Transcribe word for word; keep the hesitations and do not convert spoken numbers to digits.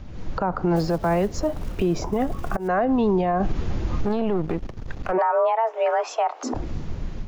Как называется песня «Она меня не любит»? Она мне разбила сердце.